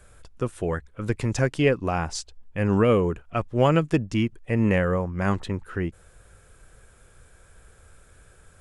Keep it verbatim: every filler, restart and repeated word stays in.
the fork of the Kentucky at last, and rode up one of the deep and narrow mountain creeks.